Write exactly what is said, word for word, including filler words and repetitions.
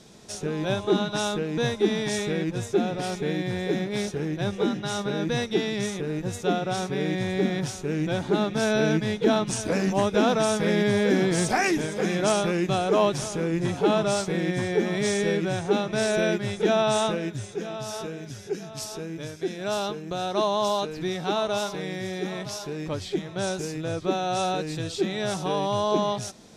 Emanam begi sarami, emanam begi sarami, hamemi gam modarami, miran barot harami, hamemi gam, miran barot harami, kashi مثل بچه شیه ها